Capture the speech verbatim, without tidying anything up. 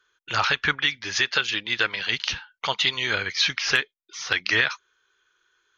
La République des États-Unis d'Amérique continue avec succès sa guerre